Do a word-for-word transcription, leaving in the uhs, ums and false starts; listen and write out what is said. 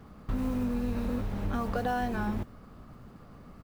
อืมเอาก็ได้นะ